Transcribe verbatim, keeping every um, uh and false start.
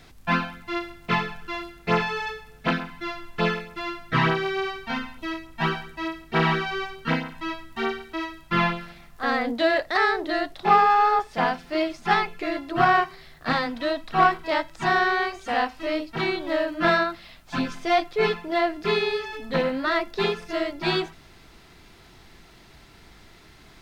Un, deux, un, deux, trois, ça fait cinq doigts. Un, deux, trois, quatre, cinq, ça fait une main. Six, sept, huit, neuf, dix, deux mains qui se disent.